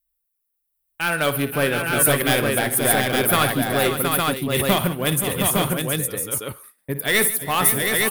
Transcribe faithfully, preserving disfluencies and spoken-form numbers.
I don't know if he played the, the second night of the back to back. It's not like he played, but it's not like he played on Wednesday. It's on Wednesday, so I guess it's possible.